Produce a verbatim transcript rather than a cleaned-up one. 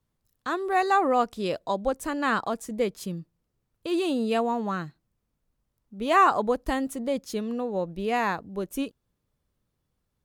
Umbrella Rock yɛ ɔbotan a ɔte da kyim. Iyi nyɛ nwanwa. Bea a ɔbotan te da kyim no wɔ bea a Boti